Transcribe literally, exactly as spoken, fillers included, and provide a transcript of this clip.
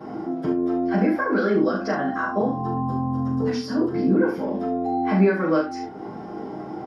Have you ever really looked at an apple? They're so beautiful. Have you ever looked